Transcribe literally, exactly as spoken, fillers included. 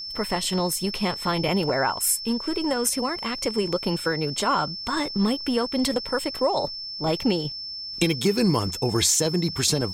professionals you can't find anywhere else, including those who aren't actively looking for a new job, but might be open to the perfect role, like me. In a given month, over seventy percent of